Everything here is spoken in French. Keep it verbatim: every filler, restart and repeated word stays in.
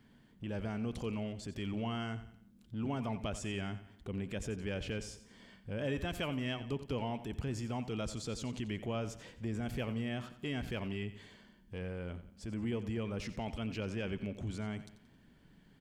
Il avait un autre nom, c'était loin, loin dans le passé, hein, comme les cassettes V H S. Euh, elle est infirmière, doctorante et présidente de l'Association québécoise des infirmières et infirmiers. Euh, c'est the real deal, là, je ne suis pas en train de jaser avec mon cousin